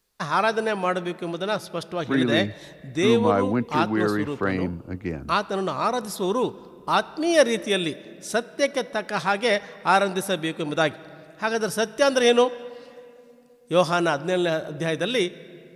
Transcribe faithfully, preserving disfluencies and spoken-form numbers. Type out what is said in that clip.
ಆರಾಧನೆ ಮಾಡಬೇಕು ಎಂಬುದನ್ನು ಸ್ಪಷ್ಟವಾಗಿ ಹೇಳಿದೆ. ದೇವರು ಆತ್ಮಸ್ವರೂಪನು, ಆತನನ್ನು ಆರಾಧಿಸುವವರು ಆತ್ಮೀಯ ರೀತಿಯಲ್ಲಿ ಸತ್ಯಕ್ಕೆ ತಕ್ಕ ಹಾಗೆ ಆರಾಧಿಸಬೇಕು ಎಂಬುದಾಗಿ. ಹಾಗಾದರೆ ಸತ್ಯ ಅಂದರೆ ಏನು? ಯೋಹಾನ ಹದಿನೇಳನೇ ಅಧ್ಯಾಯದಲ್ಲಿ